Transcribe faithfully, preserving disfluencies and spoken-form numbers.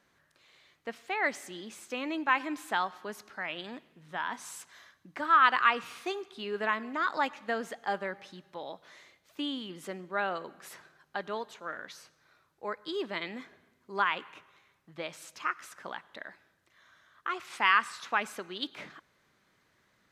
The Pharisee, standing by himself, was praying thus, God, I thank you that I'm not like those other people, thieves and rogues, adulterers, or even like this tax collector. I fast twice a week.